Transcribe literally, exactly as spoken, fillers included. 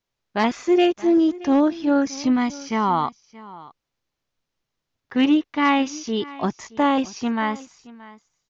忘れずに投票しましょう。繰り返しお伝えします。